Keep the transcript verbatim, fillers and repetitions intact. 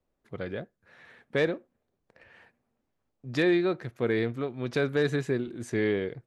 por allá. Pero yo digo que, por ejemplo, muchas veces él se,